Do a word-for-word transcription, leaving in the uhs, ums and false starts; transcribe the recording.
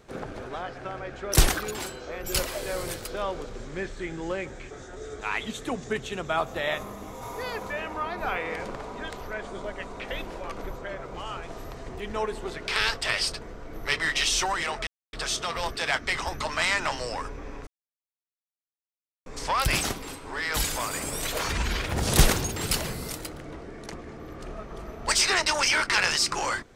The last time I trusted you, I ended up sharing a cell with the missing link. Ah, you still bitching about that? Yeah, damn right I am. Your stress was like a cakewalk compared to mine. Didn't know this was a contest. Maybe you're just sore you don't get to snuggle up to that big hunk of man no more. Funny. Real funny. What you gonna do with your cut of the score?